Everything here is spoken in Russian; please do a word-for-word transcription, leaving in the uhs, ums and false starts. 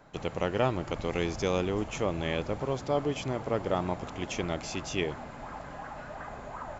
Это программы, которые сделали ученые. Это просто обычная программа подключена к сети.